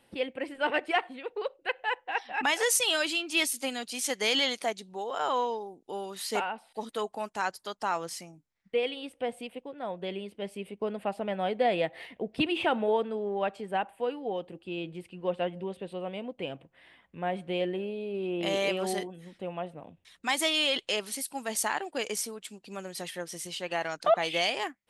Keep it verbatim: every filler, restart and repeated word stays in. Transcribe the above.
que ele precisava de ajuda. Mas assim, hoje em dia, você tem notícia dele? Ele tá de boa ou, ou você Faço. cortou o contato total, assim? Dele em específico, não. Dele em específico, eu não faço a menor ideia. O que me chamou no WhatsApp foi o outro, que disse que gostava de duas pessoas ao mesmo tempo. Mas dele, É, você... eu não tenho mais, não. Mas aí, ele- é, vocês conversaram com esse último que mandou mensagem pra vocês? Vocês chegaram a trocar ideia?